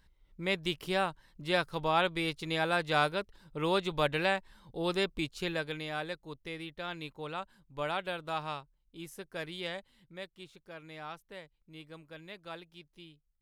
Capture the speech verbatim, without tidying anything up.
में दिक्खेआ जे अखबार बेचने आह्‌ला जागत रोज बडलै ओह्दे पिच्छें लग्गने आह्‌ले कुत्ते दी ढानी कोला बड़ा डरदा हा, इस करियै में किश करने आस्तै निगम कन्नै गल्ल कीती।